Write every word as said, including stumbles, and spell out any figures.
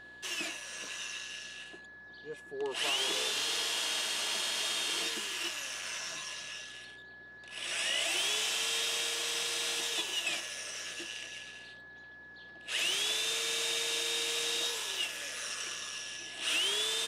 Just four or five.